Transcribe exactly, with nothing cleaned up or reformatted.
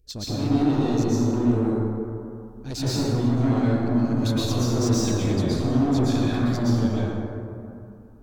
So like I said,